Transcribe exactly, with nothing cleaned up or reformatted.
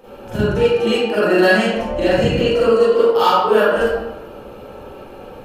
तर ते क्लिक कर देना है, जैसे क्लिक करोगे तो आपको यहाँ पर